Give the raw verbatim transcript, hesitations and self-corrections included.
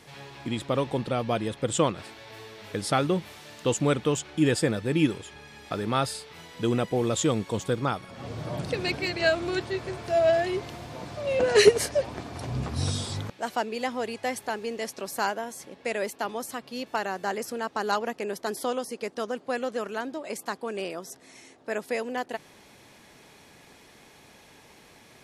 y disparó contra varias personas. El saldo, dos muertos y decenas de heridos, además de una población consternada. Que me quería mucho y que estaba ahí. Mira eso. Las familias ahorita están bien destrozadas, pero estamos aquí para darles una palabra que no están solos y que todo el pueblo de Orlando está con ellos. Pero fue una tragedia.